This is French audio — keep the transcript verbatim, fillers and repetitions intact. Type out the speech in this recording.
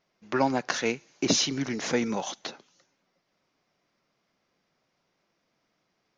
blanc nacré et simule une feuille morte.